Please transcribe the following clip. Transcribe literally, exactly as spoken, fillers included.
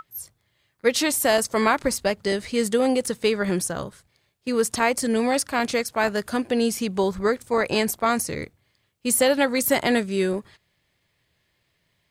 Richards says, from my perspective, he is doing it to favor himself. He was tied to numerous contracts by the companies he both worked for and sponsored. He said in a recent interview,